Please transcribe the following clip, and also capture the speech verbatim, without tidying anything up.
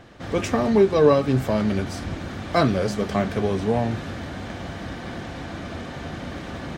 The tram will arrive in five minutes, unless the timetable is wrong.